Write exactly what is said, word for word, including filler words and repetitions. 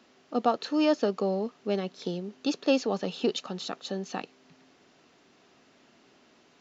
About two years ago, when I came, this place was a huge construction site.